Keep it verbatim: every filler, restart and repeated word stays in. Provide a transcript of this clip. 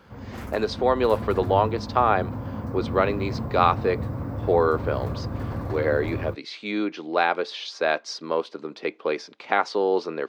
And this formula for the longest time was running these gothic horror films where you have these huge lavish sets. Most of them take place in castles, and they're